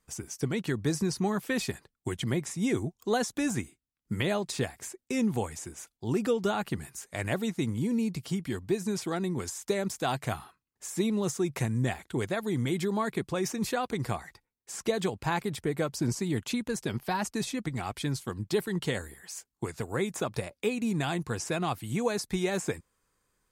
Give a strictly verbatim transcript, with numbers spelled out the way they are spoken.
to make your business more efficient, which makes you less busy. Mail checks, invoices, legal documents, and everything you need to keep your business running with Stamps dot com. Seamlessly connect with every major marketplace and shopping cart. Schedule package pickups and see your cheapest and fastest shipping options from different carriers. With rates up to eighty-nine percent off U S P S and